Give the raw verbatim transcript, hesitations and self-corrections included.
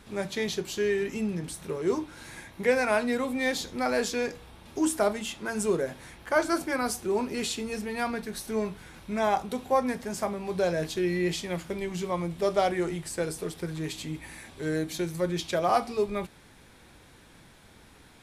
na cieńsze przy innym stroju. Generalnie również należy ustawić menzurę. Każda zmiana strun, jeśli nie zmieniamy tych strun na dokładnie te same modele, czyli jeśli na przykład nie używamy D'Addario X R sto czterdzieści yy, przez dwadzieścia lat lub na